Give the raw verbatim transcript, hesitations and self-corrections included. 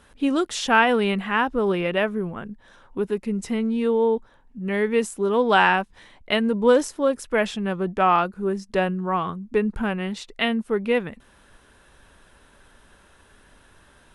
He looked shyly and happily at everyone, with a continual, nervous little laugh and the blissful expression of a dog who has done wrong, been punished, and forgiven.